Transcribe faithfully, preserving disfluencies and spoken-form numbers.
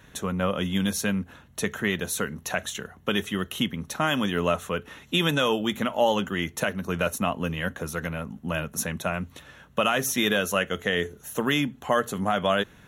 to a note, a unison, to create a certain texture. But if you were keeping time with your left foot, even though we can all agree technically that's not linear because they're going to land at the same time, but I see it as like, okay, three parts of my body